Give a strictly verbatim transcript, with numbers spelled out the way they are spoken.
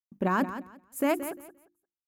ઉપરાંત સેક્સ